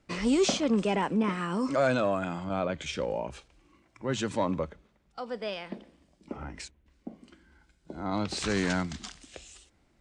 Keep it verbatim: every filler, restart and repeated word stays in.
You shouldn't get up now. I know, I know. I like to show off. Where's your phone book? Over there. Thanks. Now, let's see. Um,